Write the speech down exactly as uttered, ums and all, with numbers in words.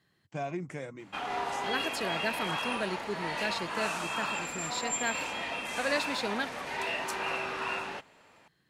פערים קיימים. הלחץ של האגף המתון בליכוד מורגש היטב מתחת לפני השטח, אבל יש מי שאומר